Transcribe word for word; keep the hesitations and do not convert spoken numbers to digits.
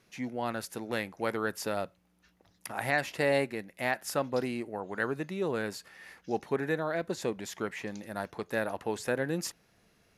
you want us to link, whether it's a, a hashtag and at somebody or whatever the deal is, we'll put it in our episode description, and I put that, I'll post that on Instagram.